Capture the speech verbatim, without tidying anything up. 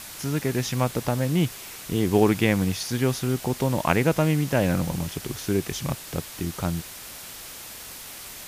続けてしまったために、ボールゲームに出場することのありがたみみたいなのがまあちょっと薄れてしまったっていう感